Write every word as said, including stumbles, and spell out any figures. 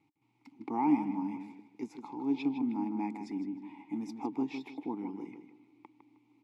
Bryan Life is a college alumni magazine and is published quarterly.